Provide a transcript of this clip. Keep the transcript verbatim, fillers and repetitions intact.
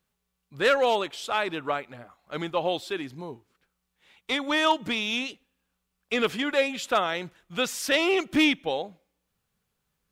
They're all excited right now. I mean, the whole city's moved. It will be, in a few days' time, the same people